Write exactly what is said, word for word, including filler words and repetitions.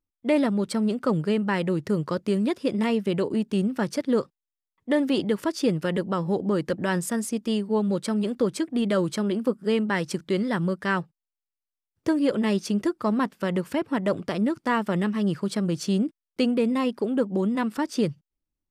Đây là một trong những cổng game bài đổi thưởng có tiếng nhất hiện nay về độ uy tín và chất lượng. Đơn vị được phát triển và được bảo hộ bởi tập đoàn Sun City World, một trong những tổ chức đi đầu trong lĩnh vực game bài trực tuyến là Macao. Thương hiệu này chính thức có mặt và được phép hoạt động tại nước ta vào năm hai nghìn không trăm mười chín, tính đến nay cũng được bốn năm phát triển.